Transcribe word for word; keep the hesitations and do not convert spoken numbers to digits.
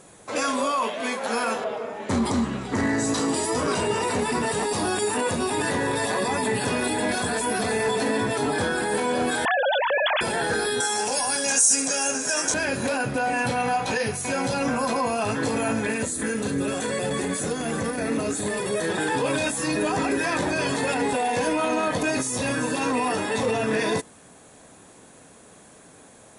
Eu vou picando. Olha assim, garganta, chegada, ela na peça, ela não atura nesse filtro, ela nas mãos. Olha assim, garganta, ela na peça, ela não atura nesse